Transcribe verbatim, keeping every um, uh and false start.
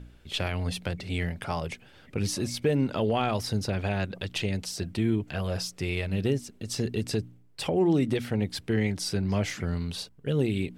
I only spent a year in college, but it's it's been a while since I've had a chance to do L S D, and it is it's a, it's a totally different experience than mushrooms. Really,